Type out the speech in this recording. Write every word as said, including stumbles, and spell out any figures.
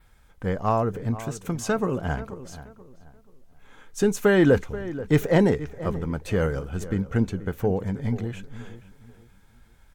They are of interest from several angles. Since very little, if any, of the material has been printed before in English,